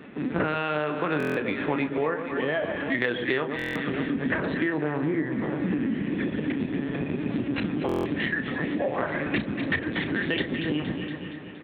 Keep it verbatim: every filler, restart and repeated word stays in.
Uh, what is that, be twenty-four? Yeah. You guys scale? I got a scale down here. twenty-four. sixteen.